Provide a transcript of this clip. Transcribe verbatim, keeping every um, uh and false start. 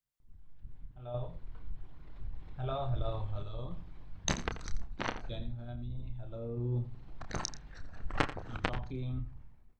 Hello, hello, hello, hello. Can you hear me? Hello, I'm talking.